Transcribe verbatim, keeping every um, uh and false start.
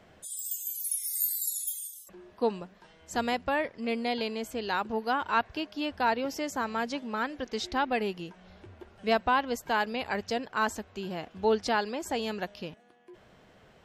कुंभ, समय पर निर्णय लेने से लाभ होगा। आपके किए कार्यों से सामाजिक मान प्रतिष्ठा बढ़ेगी। व्यापार विस्तार में अड़चन आ सकती है। बोलचाल में संयम रखें।